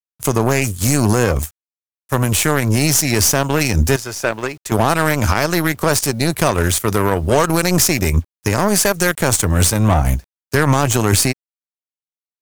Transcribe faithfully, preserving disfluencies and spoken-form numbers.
for the way you live. From ensuring easy assembly and disassembly to honoring highly requested new colors for their award-winning seating, they always have their customers in mind. Their modular seating